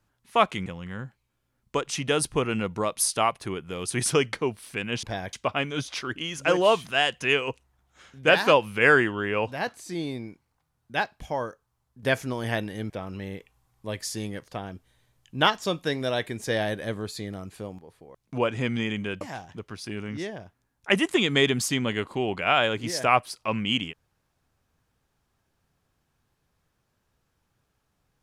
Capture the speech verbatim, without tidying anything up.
fucking killing her. But she does put an abrupt stop to it, though. So he's like, go finish Pack behind those trees. Which, I love that, too. That, that felt very real. That scene, that part definitely had an impact on me, like seeing it time. Not something that I can say I had ever seen on film before. What, him needing to yeah. the proceedings? Yeah. I did think it made him seem like a cool guy. Like, he yeah. stops immediately.